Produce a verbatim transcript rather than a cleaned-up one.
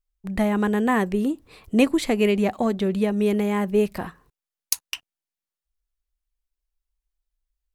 Nda ya mananathi nĩgucagĩrĩria onjoria mĩena ya Thika.